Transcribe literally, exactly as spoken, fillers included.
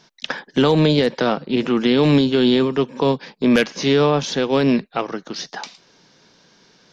Lau mila eta hirurehun milioi euroko inbertsioa zegoen aurreikusita.